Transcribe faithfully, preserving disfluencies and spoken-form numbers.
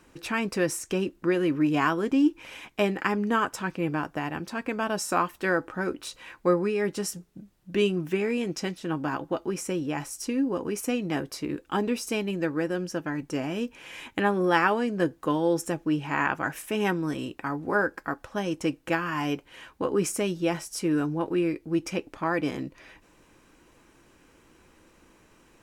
trying to escape really reality. And I'm not talking about that. I'm talking about a softer approach where we are just being very intentional about what we say yes to, what we say no to, understanding the rhythms of our day, and allowing the goals that we have, our family, our work, our play, to guide what we say yes to and what we we take part in.